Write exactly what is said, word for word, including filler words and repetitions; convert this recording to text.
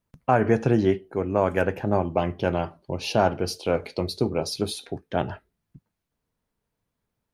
Arbetare gick och lagade kanalbankarna och kärbeströk de stora slussportarna.